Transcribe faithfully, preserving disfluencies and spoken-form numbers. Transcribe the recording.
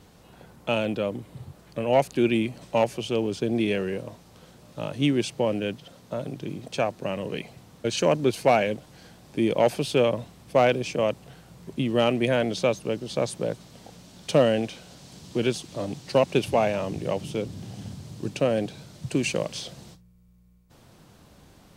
and um, an off-duty officer was in the area. Uh, he responded, and the chap ran away. A shot was fired. The officer fired a shot. He ran behind the suspect. The suspect turned, with his, um, dropped his firearm. The officer returned two shots.